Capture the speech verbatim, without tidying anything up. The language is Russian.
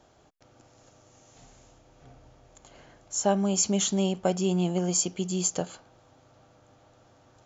самые смешные падения велосипедистов